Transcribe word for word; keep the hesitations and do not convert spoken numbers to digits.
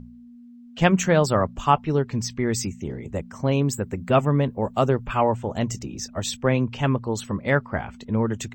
Chemtrails are a popular conspiracy theory that claims that the government or other powerful entities are spraying chemicals from aircraft in order to